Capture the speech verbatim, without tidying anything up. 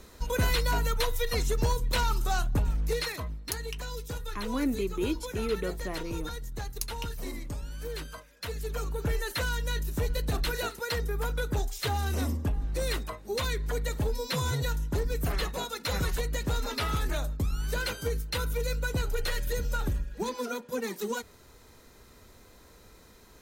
Ang'wen dibich iyudo prariyo.